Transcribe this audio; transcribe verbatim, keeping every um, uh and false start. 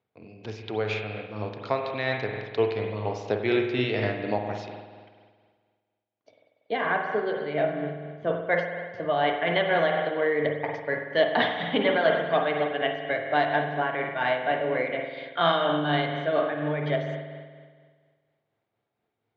um, the situation about the continent and talking about stability and democracy. Yeah, absolutely. Um, so first of all, I, I never liked the word expert. The, I never like to call myself an expert, but I'm flattered by by the word. Um, uh, so I'm more just